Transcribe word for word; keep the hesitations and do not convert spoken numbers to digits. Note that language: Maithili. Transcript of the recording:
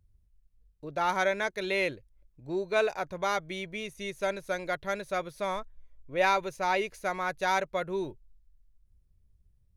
उदाहरणक लेल, गूगल अथवा बीबीसी सन सङ्गठन सबसँ व्यावसायिक समाचार पढू।